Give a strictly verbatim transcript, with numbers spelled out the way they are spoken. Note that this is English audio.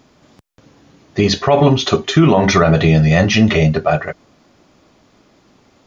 These problems took too long to remedy and the engine gained a bad reputation.